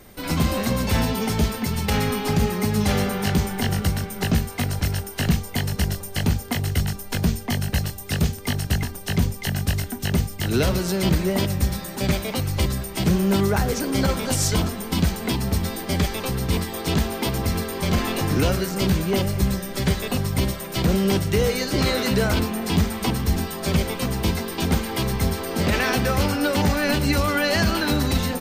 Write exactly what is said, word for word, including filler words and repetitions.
Love is in the air, in the rising of the sun. Love is in the air, when the day is nearly done. And I don't know if you're